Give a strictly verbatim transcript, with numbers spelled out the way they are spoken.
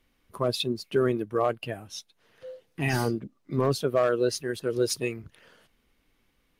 questions during the broadcast. And most of our listeners are listening